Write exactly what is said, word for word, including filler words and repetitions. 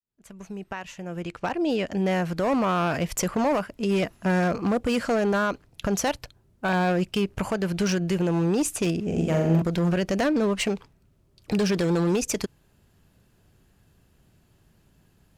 Це був мій перший Новий рік в армії, не вдома, і в цих умовах. І е, ми поїхали на концерт, е, який проходив в дуже дивному місці. Я не буду говорити, де, ну, в общем, в дуже дивному місці.